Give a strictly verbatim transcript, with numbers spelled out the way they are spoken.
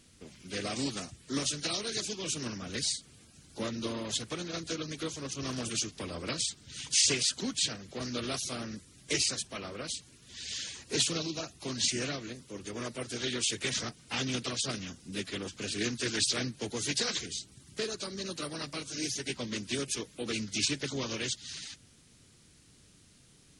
de la duda. Los entrenadores de fútbol son normales. Cuando se ponen delante de los micrófonos son amos de sus palabras. Se escuchan cuando enlazan esas palabras. Es una duda considerable, porque buena parte de ellos se queja año tras año de que los presidentes les traen pocos fichajes. Pero también otra buena parte dice que con veintiocho o veintisiete jugadores